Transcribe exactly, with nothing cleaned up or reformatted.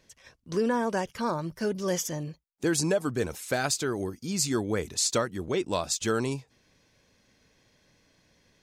Blue Nile dot com, code LISTEN. There's never been a faster or easier way to start your weight loss journey